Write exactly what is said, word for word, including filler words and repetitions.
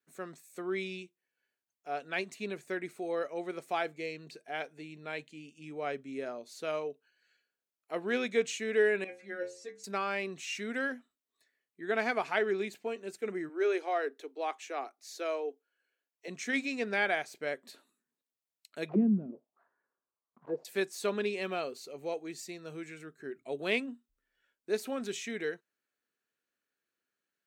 from three, uh, nineteen of thirty-four over the five games at the Nike E Y B L. So a really good shooter, and if you're a six nine shooter, you're going to have a high release point, and it's going to be really hard to block shots. So intriguing in that aspect. Again, though, this fits so many M Os of what we've seen the Hoosiers recruit. A wing, this one's a shooter.